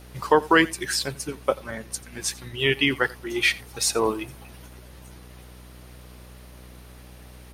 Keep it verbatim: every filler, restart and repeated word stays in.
It incorporates extensive wetlands and is a community recreation facility.